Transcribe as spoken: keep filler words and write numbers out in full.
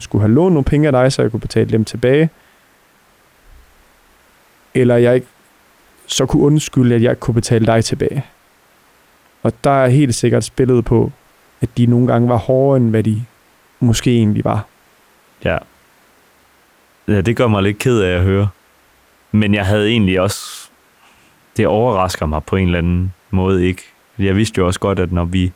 skulle have lånt nogle penge af dig, så jeg kunne betale dem tilbage, eller jeg ikke så kunne undskylde, at jeg kunne betale dig tilbage. Og der er helt sikkert spillet på, at de nogle gange var hårdere, end hvad de måske egentlig var. Ja. Ja, det gør mig lidt ked af at høre. Men jeg havde egentlig også... Det overrasker mig på en eller anden måde ikke. Jeg vidste jo også godt, at når vi